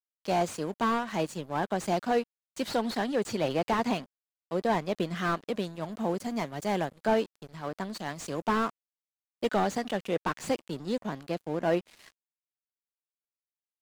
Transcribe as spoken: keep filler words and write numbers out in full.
嘅小巴係前往一個社區接送想要撤離嘅家庭，好多人一邊喊一邊擁抱親人或者係鄰居，然後登上小巴。一個身着住白色連衣裙嘅婦女